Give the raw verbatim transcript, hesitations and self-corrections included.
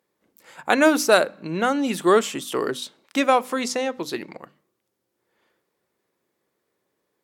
I noticed that none of these grocery stores give out free samples anymore.